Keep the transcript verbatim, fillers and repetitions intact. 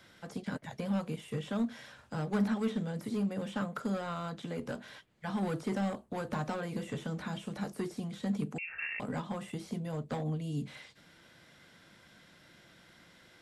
经常打电话给学生，呃，问他为什么最近没有上课啊之类的。然后我接到我打到了一个学生，他说他最近身体不好，然后学习没有动力。